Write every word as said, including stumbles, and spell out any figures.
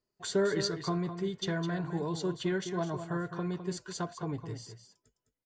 Boxer is a committee chairman who also chairs one of her committee's subcommittees.